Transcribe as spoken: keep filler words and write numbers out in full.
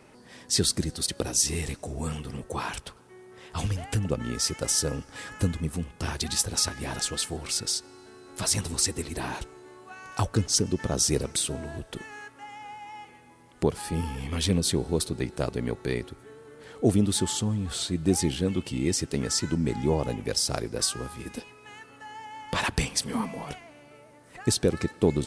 seus gritos de prazer ecoando no quarto, aumentando a minha excitação, dando-me vontade de estraçalhar as suas forças, fazendo você delirar, alcançando o prazer absoluto. Por fim, imagino seu rosto deitado em meu peito, ouvindo seus sonhos e desejando que esse tenha sido o melhor aniversário da sua vida. Parabéns, meu amor. Espero que todos